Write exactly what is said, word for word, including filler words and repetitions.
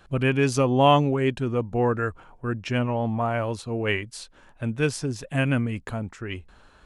but it is a long way to the border where General Miles awaits, and this is enemy country.